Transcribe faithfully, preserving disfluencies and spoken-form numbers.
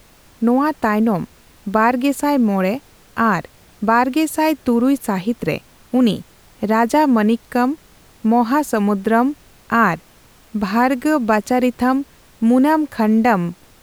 ᱱᱚᱣᱟ ᱛᱟᱭᱱᱚᱢ ᱵᱟᱨᱜᱮᱥᱟᱭ ᱢᱚᱲᱮ ᱟᱨ ᱵᱟᱨᱜᱮᱥᱟᱭ ᱛᱩᱨᱩᱭ ᱥᱟᱹᱦᱤᱛ ᱨᱮ ᱩᱱᱤ ᱨᱟᱡᱟᱢᱚᱱᱤᱠᱠᱚᱢ, ᱢᱚᱦᱟᱥᱚᱢᱩᱫᱨᱚᱢ ᱟᱨ ᱵᱷᱟᱨᱜᱚᱵᱟᱪᱟᱨᱤᱛᱷᱟᱢ ᱢᱩᱱᱟᱢ ᱠᱷᱟᱱᱰᱟᱢ